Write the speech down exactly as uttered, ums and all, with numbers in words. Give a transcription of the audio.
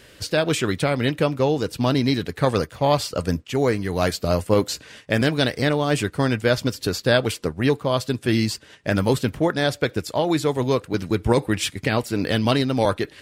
Establish a retirement income goal. That's money needed to cover the cost of enjoying your lifestyle, folks. And then we're going to analyze your current investments to establish the real cost and fees. And the most important aspect that's always overlooked with, with brokerage accounts and, and money in the market,